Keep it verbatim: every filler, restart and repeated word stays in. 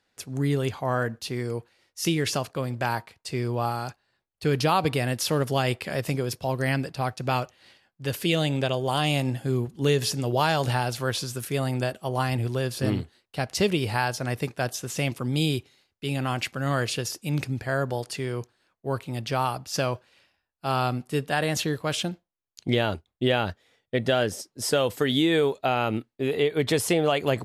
it's really hard to see yourself going back to, uh, to a job again. It's sort of like, I think it was Paul Graham that talked about the feeling that a lion who lives in the wild has versus the feeling that a lion who lives in mm. captivity has. And I think that's the same for me. Being an entrepreneur is just incomparable to working a job. So um, did that answer your question? Yeah, yeah, it does. So for you, um, it, it just seemed like, like